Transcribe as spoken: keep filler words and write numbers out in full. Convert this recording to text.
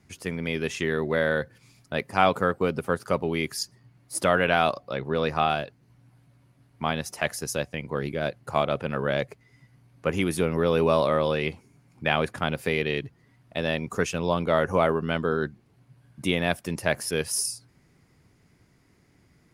interesting to me this year where like Kyle Kirkwood, the first couple weeks started out like really hot, minus Texas, I think, where he got caught up in a wreck, but he was doing really well early. Now he's kind of faded. And then Christian Lundgaard, who I remember D N F'd in Texas